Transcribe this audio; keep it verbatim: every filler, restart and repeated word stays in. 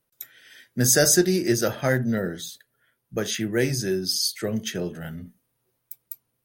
Necessity is a hard nurse, but she raises strong children.